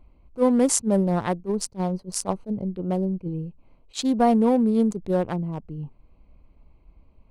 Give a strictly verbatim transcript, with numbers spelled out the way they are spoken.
Though Miss Milner at those times was softened into melancholy, she by no means appeared unhappy.